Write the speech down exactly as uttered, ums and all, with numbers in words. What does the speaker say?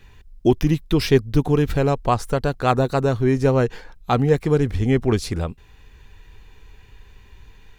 অতিরিক্ত সেদ্ধ করে ফেলা পাস্তাটা কাদা কাদা হয়ে যাওয়ায় আমি একেবারে ভেঙে পড়েছিলাম।